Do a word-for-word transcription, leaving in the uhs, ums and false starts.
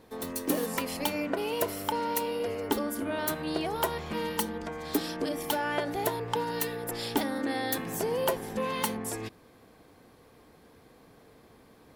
Cause you fear me fables from your head with violent words and empty threats.